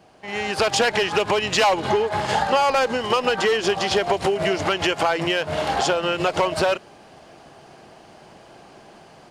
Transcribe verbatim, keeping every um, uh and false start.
I zaczekać do poniedziałku, no ale mam nadzieję, że dzisiaj po południu już będzie fajnie, że na koncert